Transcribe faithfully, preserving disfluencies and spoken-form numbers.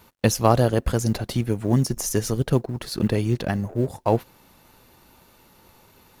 Es war der repräsentative Wohnsitz des Rittergutes und erhielt einen hoch auf